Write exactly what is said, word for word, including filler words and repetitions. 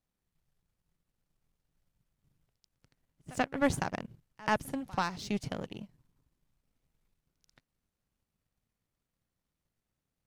Step number seven, Epson Flash Utility.